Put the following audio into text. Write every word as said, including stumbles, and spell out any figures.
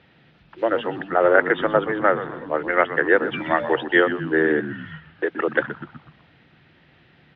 Bueno, son, la verdad que son las mismas las mismas que ayer. Es una cuestión de, de proteger.